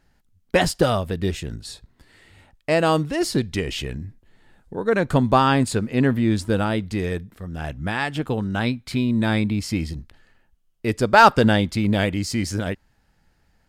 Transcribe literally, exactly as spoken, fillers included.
best of editions. And on this edition, we're going to combine some interviews that I did from that magical nineteen ninety season. It's about the nineteen ninety season. I